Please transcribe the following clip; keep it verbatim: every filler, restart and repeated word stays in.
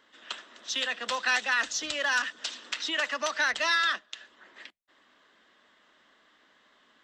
Tira que eu vou cagar, tira! Tira que eu vou cagar!